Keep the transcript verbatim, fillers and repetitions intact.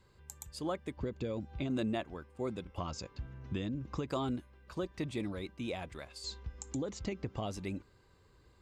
Select the crypto and the network for the deposit. Then click on Click to generate the address. Let's take depositing